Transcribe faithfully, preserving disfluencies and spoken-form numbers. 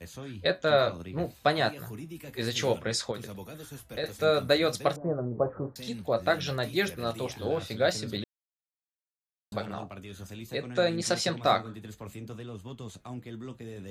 Это, ну, понятно, из-за чего происходит. Это дает спортсменам небольшую скидку, а также надежду на то, что, о, фига себе, погнал. Это не совсем так.